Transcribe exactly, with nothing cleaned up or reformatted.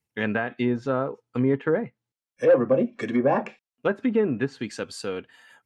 And that is uh, Amir Touré. Hey, everybody. Good to be back. Let's begin this week's episode